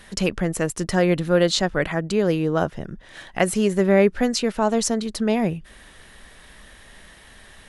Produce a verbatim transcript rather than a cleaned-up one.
Take, princess, to tell your devoted shepherd how dearly you love him, as he is the very prince your father sent you to marry."